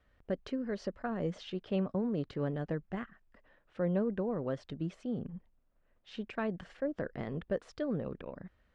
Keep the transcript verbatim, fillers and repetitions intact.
But to her surprise she came only to another back, for no door was to be seen. She tried the further end, but still no door.